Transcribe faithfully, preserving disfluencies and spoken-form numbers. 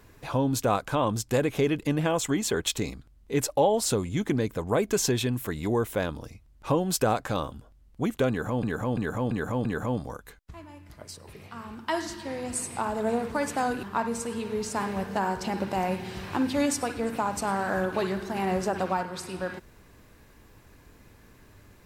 Homes dot com's dedicated in-house research team. It's all so you can make the right decision for your family. Homes dot com. We've done your home, your home, your home, your home, your homework. Hi, Mike. Hi, Sophie. Um, I was just curious, uh, there were reports about, obviously he re-signed with uh, Tampa Bay. I'm curious what your thoughts are or what your plan is at the wide receiver.